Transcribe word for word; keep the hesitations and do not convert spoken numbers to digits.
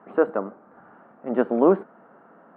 system and just loose